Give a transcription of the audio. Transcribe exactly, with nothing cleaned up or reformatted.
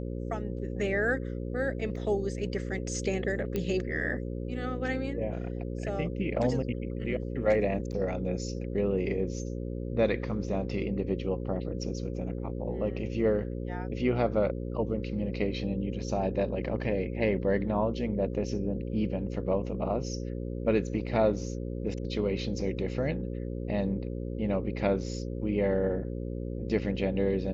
from there or impose a different standard of behavior. You know what I mean? Yeah, I So, think the which is, only the mhm. only right answer on this really is that it comes down to individual preferences within a couple. Like if Mm, you're yeah. if you have a open communication and you decide that like, okay, hey, we're acknowledging that this isn't even for both of us, but it's because the situations are different and you know, because we are different genders and